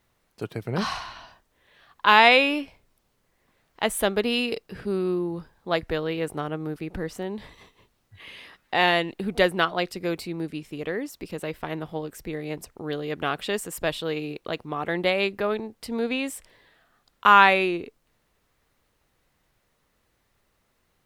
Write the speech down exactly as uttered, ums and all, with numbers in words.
So, Tiffany? I, as somebody who, like Billy, is not a movie person and who does not like to go to movie theaters because I find the whole experience really obnoxious, especially like modern day going to movies, I